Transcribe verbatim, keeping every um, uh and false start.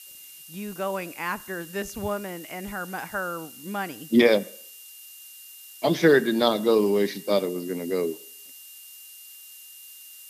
you going after this woman and her her money. Yeah. I'm sure it did not go the way she thought it was going to go.